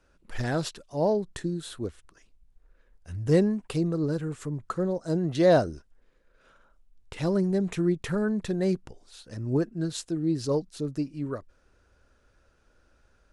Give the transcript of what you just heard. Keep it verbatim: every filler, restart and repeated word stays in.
passed all too swiftly. And then came a letter from Colonel Angel, telling them to return to Naples and witness the results of the eruption.